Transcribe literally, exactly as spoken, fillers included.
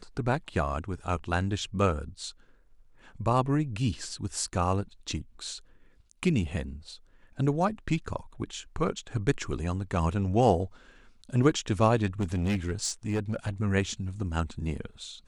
the backyard with outlandish birds, Barbary geese with scarlet cheeks, guinea hens, and a white peacock which perched habitually on the garden wall, and which divided with the negress the adm- admiration of the mountaineers.